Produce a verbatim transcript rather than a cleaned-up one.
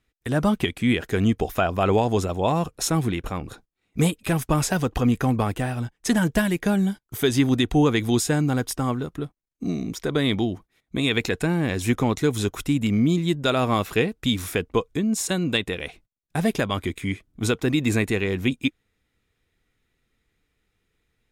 La Banque Q est reconnue pour faire valoir vos avoirs sans vous les prendre. Mais quand vous pensez à votre premier compte bancaire, tu sais, dans le temps à l'école, là, vous faisiez vos dépôts avec vos scènes dans la petite enveloppe. Là. Hum, c'était bien beau. Mais avec le temps, ce vieux compte-là vous a coûté des milliers de dollars en frais, puis vous ne faites pas une scène d'intérêt. Avec la Banque Q, vous obtenez des intérêts élevés et